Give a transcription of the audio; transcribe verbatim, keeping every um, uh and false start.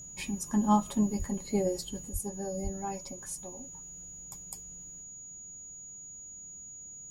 Expressions can often be confused with the civilian writing slope.